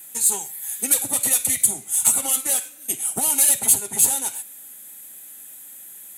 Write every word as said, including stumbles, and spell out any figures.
nimekupa kila kitu. Akamwambia, wewe unaye bishana bishana